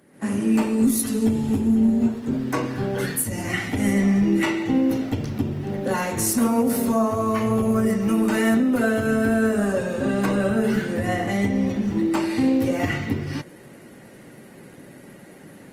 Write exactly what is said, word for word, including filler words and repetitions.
I used to pretend like snowfall in November, and yeah.